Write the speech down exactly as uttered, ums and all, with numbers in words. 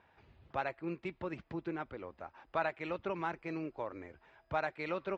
para que un tipo dispute una pelota, para que el otro marque en un córner, para que el otro